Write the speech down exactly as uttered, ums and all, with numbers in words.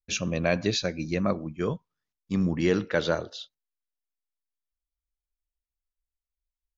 homenatges a Guillem Agulló i Muriel Casals.